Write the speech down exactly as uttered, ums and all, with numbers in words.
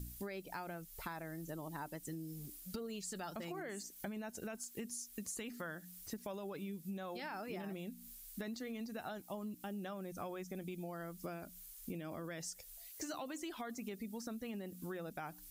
break out of patterns and old habits and beliefs about things. Of course. I mean, that's, that's, it's, it's safer to follow what you know. Yeah. Oh, yeah. You know what I mean? Venturing into the un- unknown is always going to be more of a, you know, a risk. Because it's obviously hard to give people something and then reel it back.